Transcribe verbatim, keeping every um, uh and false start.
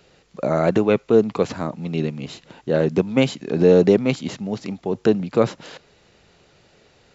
uh, other weapon cause how many damage. Ya, the mesh the damage is most important because